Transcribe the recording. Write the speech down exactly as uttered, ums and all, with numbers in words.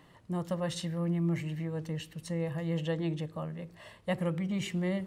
no to właściwie uniemożliwiło tej sztuce jeżdżenie gdziekolwiek. Jak robiliśmy